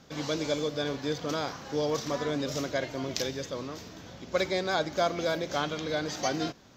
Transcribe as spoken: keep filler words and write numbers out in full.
ఇబ్బంది కలగొద్దనే ఉద్దేశంతోన two hours మాత్రమే నిరసన కార్యక్రమం తెలియజేస్తా ఉన్నాం. ఇప్పటికైనా అధికారులు కానీ కాంట్రాక్టర్లు కానీ స్పందించి